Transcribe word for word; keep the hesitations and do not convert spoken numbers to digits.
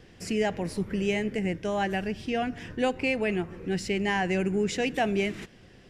por sus clientes de toda la región, lo que bueno, nos llena de orgullo y también